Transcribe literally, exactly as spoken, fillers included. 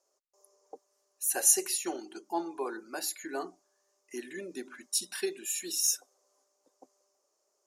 Sa section de handball masculin est l'une des plus titrées de Suisse.